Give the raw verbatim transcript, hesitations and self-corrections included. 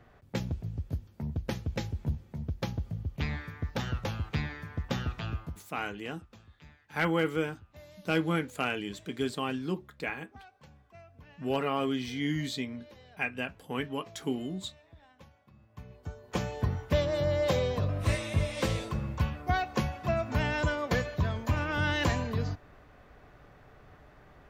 Failure. However, they weren't failures because I looked at what I was using at that point, what tools,